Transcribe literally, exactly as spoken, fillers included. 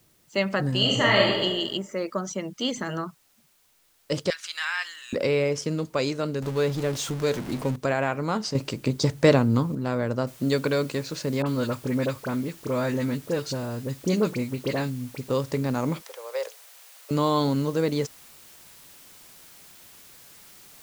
se enfatiza No. y, y- y se concientiza, ¿no? Es que al final, eh, siendo un país donde tú puedes ir al súper y comprar armas, es que, que, ¿qué esperan, no? La verdad, yo creo que eso sería uno de los primeros cambios, probablemente. O sea, entiendo que, que quieran que todos tengan armas, pero a ver, no, no debería